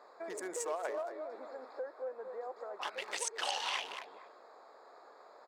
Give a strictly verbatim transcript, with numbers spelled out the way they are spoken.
He's inside. He's been circling the jail for like... I'm in the sky.